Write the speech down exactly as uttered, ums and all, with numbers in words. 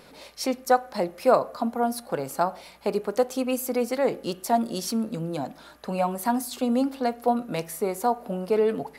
실적 발표 컨퍼런스 콜에서 해리포터 티비 시리즈를 이천이십육 년 동영상 스트리밍 플랫폼 맥스에서 공개를 목표로